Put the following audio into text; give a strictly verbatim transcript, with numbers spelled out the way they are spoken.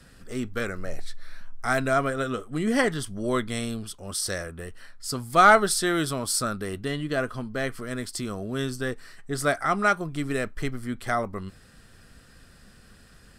a better match. I know. I mean, look, when you had just War Games on Saturday, Survivor Series on Sunday, then you got to come back for N X T on Wednesday. It's like, I'm not gonna give you that pay per view caliber.